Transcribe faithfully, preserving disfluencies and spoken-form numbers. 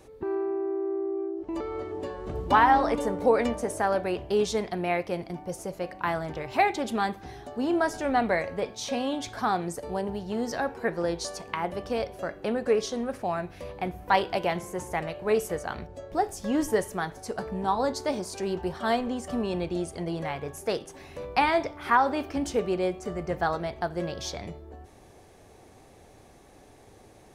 While it's important to celebrate Asian American and Pacific Islander Heritage Month, we must remember that change comes when we use our privilege to advocate for immigration reform and fight against systemic racism. Let's use this month to acknowledge the history behind these communities in the United States and how they've contributed to the development of the nation.